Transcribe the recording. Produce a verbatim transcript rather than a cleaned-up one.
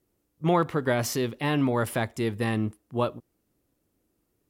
more progressive and more effective than what